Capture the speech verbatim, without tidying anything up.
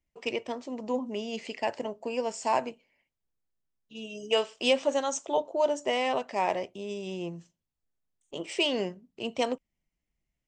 Eu queria tanto dormir, ficar tranquila, sabe? E eu ia fazendo as loucuras dela, cara. E, enfim, entendo.